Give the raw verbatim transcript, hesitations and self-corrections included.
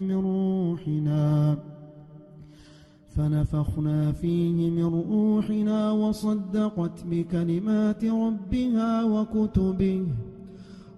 من روحنا فنفخنا فيه من روحنا وصدقت بكلمات ربها وكتبه